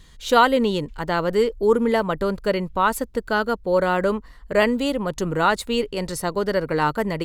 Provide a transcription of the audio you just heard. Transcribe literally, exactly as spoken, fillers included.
ஷாலினியின் அதாவது ஊர்மிளா மடோண்ட்கரின் பாசத்துக்காக போராடும் ரன்வீர் மற்றும் ராஜ்வீர் என்ற சகோதரர்களாக நடிக்.